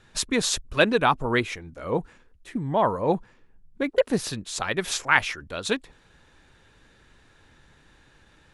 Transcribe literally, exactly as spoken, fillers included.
This be a splendid operation, though. Tomorrow, magnificent sight of slasher, does it?